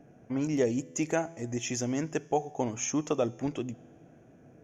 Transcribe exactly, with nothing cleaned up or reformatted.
La famiglia ittica è decisamente poco conosciuta dal punto di